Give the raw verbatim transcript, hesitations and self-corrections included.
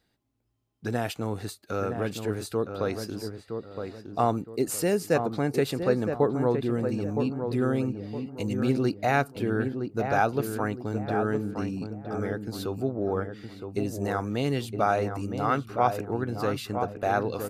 the National, His, uh, the National Register of Historic uh, Places. Of Historic Places. Um, it says that um, the plantation played an important role during the imme- during and immediately after the Battle of Franklin during the American Civil War. It is now managed by the nonprofit organization, the Battle of